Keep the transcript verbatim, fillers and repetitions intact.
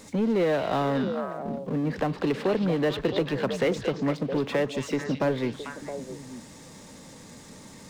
Или э, у них там в Калифорнии даже при таких обстоятельствах можно, получается, естественно, пожить.